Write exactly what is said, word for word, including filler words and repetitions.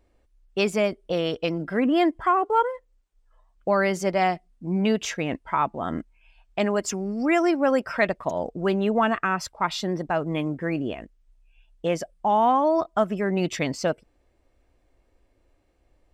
Is it a ingredient problem or is it a nutrient problem? And what's really, really critical when you want to ask questions about an ingredient is all of your nutrients. So if